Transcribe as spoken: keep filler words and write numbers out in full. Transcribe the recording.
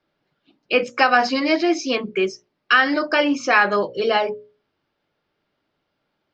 Excavaciones recientes han localizado el altar de Atenea en la zona.